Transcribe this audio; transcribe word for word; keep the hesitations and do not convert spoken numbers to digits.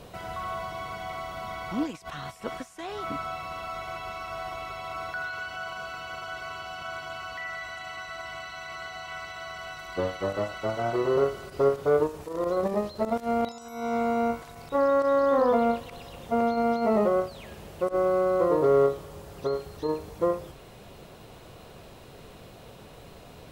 All these paths look the same.